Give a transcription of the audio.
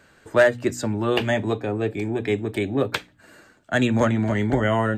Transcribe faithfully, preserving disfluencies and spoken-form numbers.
Flash gets some love, man. But look at, look at, look at, look at, look. I need more, need more, need more.